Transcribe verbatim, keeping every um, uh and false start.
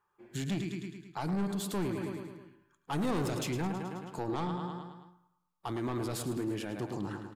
Vždy, ak mi o to stojíme. A nielen začína, koná a my máme zasľúbenie, že aj dokoná.